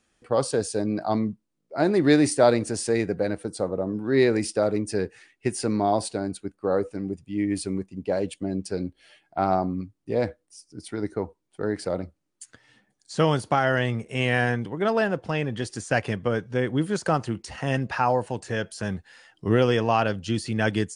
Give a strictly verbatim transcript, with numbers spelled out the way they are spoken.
process, and I'm only really starting to see the benefits of it. I'm really starting to hit some milestones with growth and with views and with engagement. And um, yeah, it's, it's really cool. It's very exciting. So inspiring. And we're going to land the plane in just a second, but the, we've just gone through ten powerful tips and really a lot of juicy nuggets